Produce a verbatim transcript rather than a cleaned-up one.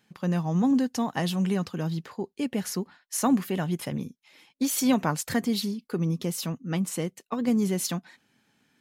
entrepreneurs en manque de temps à jongler entre leur vie pro et perso sans bouffer leur vie de famille. Ici, on parle stratégie, communication, mindset, organisation,